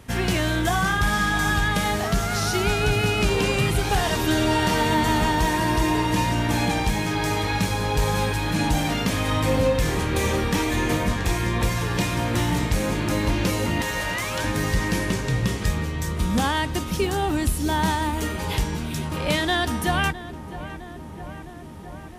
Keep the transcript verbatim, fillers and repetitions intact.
Purest light in a dark